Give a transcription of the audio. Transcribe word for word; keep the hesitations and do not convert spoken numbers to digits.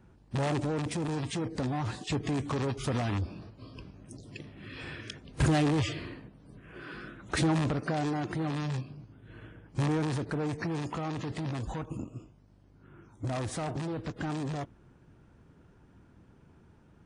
បងប្អូនជនរួមជាតិទាំងអស់ជាទីគោរពស្រឡាញ់ថ្ងៃនេះខ្ញុំប្រកាសថាខ្ញុំមានសេចក្តីក្រៀមក្រំជាទីបំផុតដោយសោកនាដកម្ម